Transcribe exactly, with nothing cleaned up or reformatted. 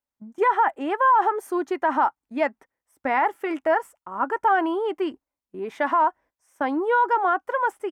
अद्यः एव अहं सूचितः यत् स्पेर् फिल्टर्स् आगतानि इति। एषः संयोगमात्रम् अस्ति।